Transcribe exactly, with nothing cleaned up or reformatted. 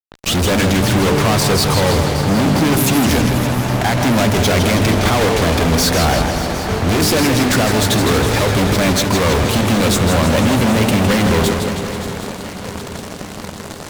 energy through a process called nuclear fusion, acting like a gigantic power plant in the sky. This energy travels to Earth, helping plants grow, keeping us warm, and even making rainbows.